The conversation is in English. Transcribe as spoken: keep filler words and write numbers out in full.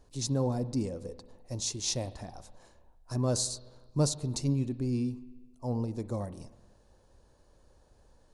She's no idea of it, and she shan't have. I must, must continue to be only the guardian.